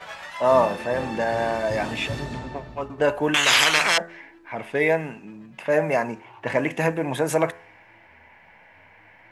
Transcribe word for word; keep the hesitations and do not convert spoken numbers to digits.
اه فاهم ده. يعني الشخص ده كل حلقة حرفيا، فاهم يعني، تخليك تحب المسلسل